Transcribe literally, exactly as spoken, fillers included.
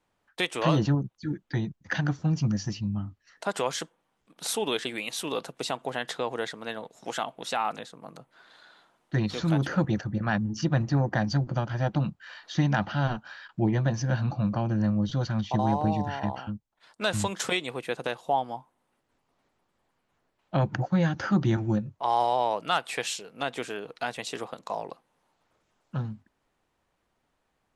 对，主要它也就就对看个风景的事情嘛。它主要是速度也是匀速的，它不像过山车或者什么那种忽上忽下那什么的，对，就感觉速度特别特别慢，你基本就感受不到它在动。所以哪怕我原本是个很恐高的人，我坐上去我也不会觉得害怕。哦，那嗯，风吹你会觉得它在晃吗？呃，不会啊，特别稳。哦，那确实，那就是安全系数很高了。嗯。